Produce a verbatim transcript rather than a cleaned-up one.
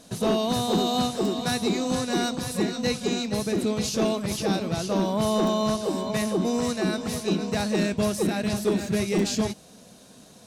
مدیونم زندگیمو به تو شاه کربلا، مهمونم این دهه با سر سفره شما.